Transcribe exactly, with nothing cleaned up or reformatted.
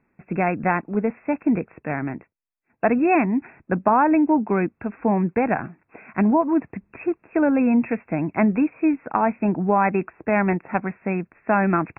investigate that with a second experiment. But again, the bilingual group performed better. And what was particularly interesting, and this is, I think, why the experiments have received so much